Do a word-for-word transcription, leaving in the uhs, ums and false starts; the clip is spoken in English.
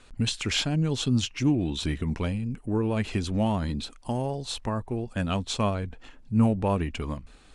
Mister Samuelson's jewels, he complained, were like his wines, all sparkle and outside no body to them.